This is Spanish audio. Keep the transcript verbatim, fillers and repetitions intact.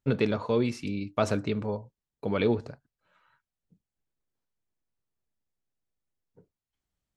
Uno tiene los hobbies y pasa el tiempo como le gusta.